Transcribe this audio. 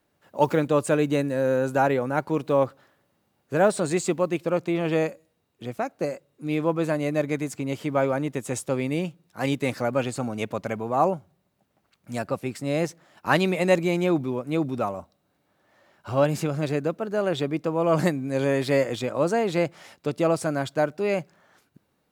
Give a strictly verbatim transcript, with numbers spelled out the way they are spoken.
Okrem toho celý deň e, s Dáriou na kurtoch. Zrazu som zistil po tých troch týždňoch, že, že fakt mi vôbec ani energeticky nechýbajú ani tie cestoviny, ani ten chleba, že som ho nepotreboval nejako fixne jesť. Ani mi energie neubudalo. Hovorím si vlastne, že do prdele, že by to bolo len, že, že, že ozaj, že to telo sa naštartuje.